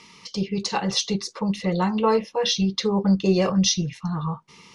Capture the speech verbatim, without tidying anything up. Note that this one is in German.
Die Hütte als Stützpunkt für Langläufer, Skitourengeher und Skifahrer.